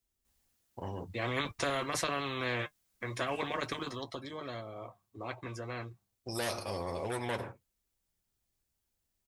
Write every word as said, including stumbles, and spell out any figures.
اه يعني انت مثلا، انت اول مرة تولد القطة دي ولا معاك من زمان؟ لا، آه، أول مرة.